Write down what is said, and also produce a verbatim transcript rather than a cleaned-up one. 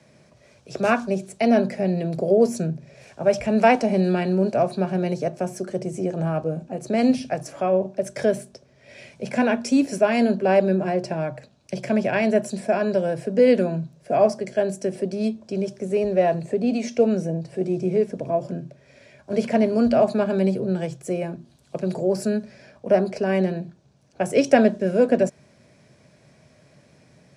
Ich mag nichts ändern können im Großen, aber ich kann weiterhin meinen Mund aufmachen, wenn ich etwas zu kritisieren habe. Als Mensch, als Frau, als Christ. Ich kann aktiv sein und bleiben im Alltag. Ich kann mich einsetzen für andere, für Bildung, für Ausgegrenzte, für die, die nicht gesehen werden, für die, die stumm sind, für die, die Hilfe brauchen. Und ich kann den Mund aufmachen, wenn ich Unrecht sehe, ob im Großen oder im Kleinen. Was ich damit bewirke, dass